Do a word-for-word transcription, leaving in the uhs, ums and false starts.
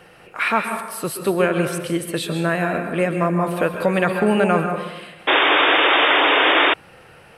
haft så stora livskriser som när jag blev mamma, för att kombinationen av